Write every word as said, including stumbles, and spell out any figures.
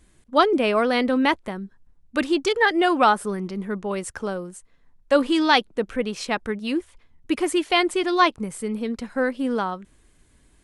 One day Orlando met them, but he did not know Rosalind in her boy's clothes, though he liked the pretty shepherd youth, because he fancied a likeness in him to her he loved.